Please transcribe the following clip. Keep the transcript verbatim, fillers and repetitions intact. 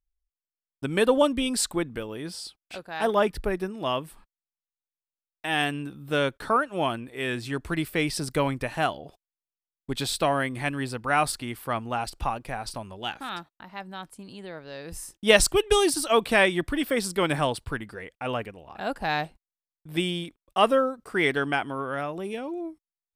The middle one being Squidbillies. Okay. I liked, but I didn't love. And the current one is Your Pretty Face is Going to Hell, which is starring Henry Zebrowski from Last Podcast on the Left. Huh. I have not seen either of those. Yeah, Squidbillies is okay. Your Pretty Face is Going to Hell is pretty great. I like it a lot. Okay. The other creator, Matt Morello,